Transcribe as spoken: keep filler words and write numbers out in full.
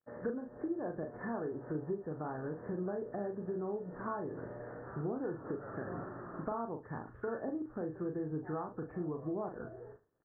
The mosquito that carries the Zika virus can lay eggs in old tires, water cisterns, bottle caps, or any place where there's a drop or two of water.